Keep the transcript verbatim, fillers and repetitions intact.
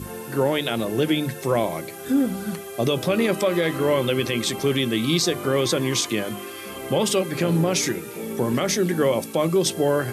growing on a living frog. Although plenty of fungi grow on living things, including the yeast that grows on your skin, most don't become mushroom. For a mushroom to grow, a fungal spore